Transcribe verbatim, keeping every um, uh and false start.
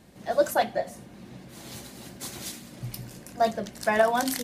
It looks like this. Like the Freddo one.